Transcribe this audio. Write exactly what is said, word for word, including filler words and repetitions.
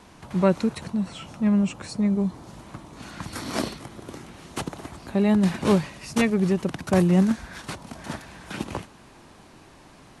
Батутик наш, немножко снегу. Колено. Ой, снега где-то по колено.